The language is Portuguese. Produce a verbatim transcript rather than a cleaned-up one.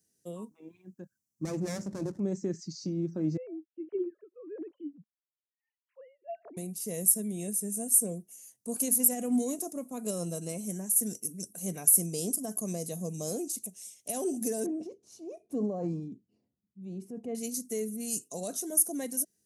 noventa. Mas, nossa, quando eu comecei a assistir, eu falei, gente, o que, que é isso que eu tô vendo aqui? Foi exatamente essa minha sensação. Porque fizeram muita propaganda, né? Renascimento, Renascimento da comédia romântica é um grande título aí. Visto que a gente teve ótimas comédias